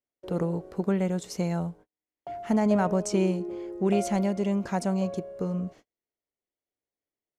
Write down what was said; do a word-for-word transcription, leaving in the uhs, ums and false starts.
있도록 복을 내려주세요. 하나님 아버지, 우리 자녀들은 가정의 기쁨,